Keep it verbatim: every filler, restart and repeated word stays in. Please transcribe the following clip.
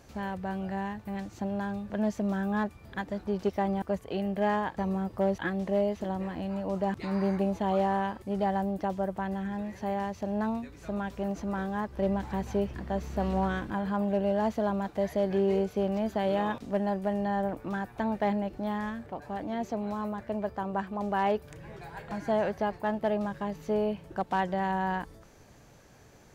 Saya bangga dengan senang, penuh semangat atas didikannya Coach Indra sama Coach Andre selama ini udah membimbing saya di dalam cabar panahan. Saya senang, semakin semangat. Terima kasih atas semua. Alhamdulillah selama T C di sini saya benar-benar matang tekniknya. Pokoknya semua makin bertambah membaik. Saya ucapkan terima kasih kepada